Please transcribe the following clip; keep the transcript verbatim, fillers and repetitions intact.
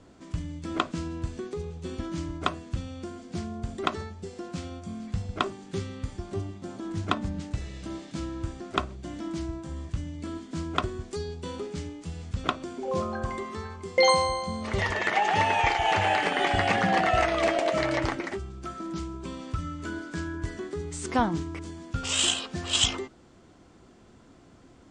Skunk.